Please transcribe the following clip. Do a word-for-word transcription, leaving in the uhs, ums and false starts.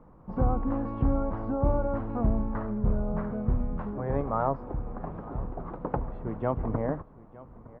What do you think, Miles? Should we jump from here?